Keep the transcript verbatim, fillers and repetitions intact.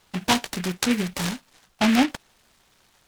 du pacte de Toyota, on monte